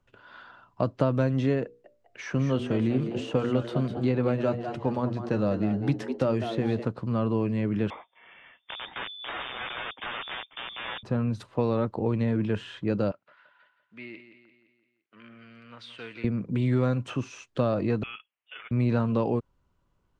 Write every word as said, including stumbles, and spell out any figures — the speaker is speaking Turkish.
Hatta bence şunu da söyleyeyim. Sörlot'un yeri bence Atletico Madrid'de daha değil. Bir tık daha üst seviye takımlarda oynayabilir. Alternatif olarak oynayabilir ya da bir hmm, nasıl söyleyeyim bir Juventus'ta ya da Milan'da oynayabilir.